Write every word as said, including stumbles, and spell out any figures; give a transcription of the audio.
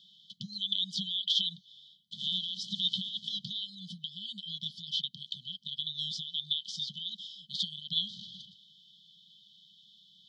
pouring into action. He has to be careful playing in from behind. That will be fortunate pick him up. They're going to lose out on Nex as well. Let's check it out, you.